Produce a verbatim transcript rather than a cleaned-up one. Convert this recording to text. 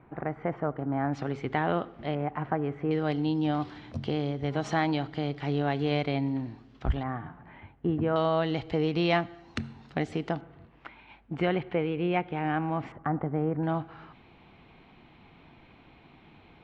Receso que me han solicitado. Eh, ha fallecido el niño que de dos años que cayó ayer en por la y yo les pediría, pobrecito, yo les pediría que hagamos antes de irnos